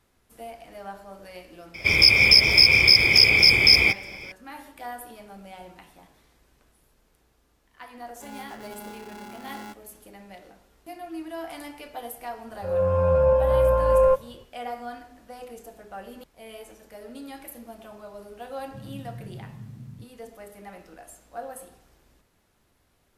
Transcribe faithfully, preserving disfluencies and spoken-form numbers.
Debajo de Londres. Mágicas y en donde hay magia. Hay una reseña de este libro en mi canal por si quieren verlo. Tiene un libro en el que parezca un dragón. Para esto escogí Eragon de Christopher Paolini. Es acerca de un niño que se encuentra un huevo de un dragón y lo cría. Y después tiene aventuras, o algo así.